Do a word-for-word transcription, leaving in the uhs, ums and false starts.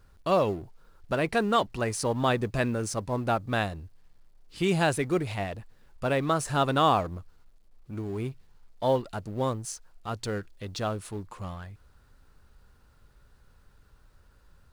Oh, but I cannot place all my dependence upon that man. He has a good head, but I must have an arm." Louis, all at once, uttered a joyful cry.